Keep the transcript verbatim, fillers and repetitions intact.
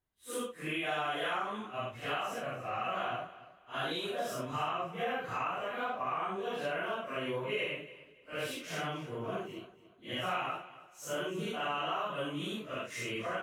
सुक्रियायाम् अभ्यासकर्तारः अनेक संभाव्य घातक पाङ्गचरण प्रयोगे प्रशिक्षणं कुर्वन्ति, यथा संधितालाबन्दी प्रक्षेपण,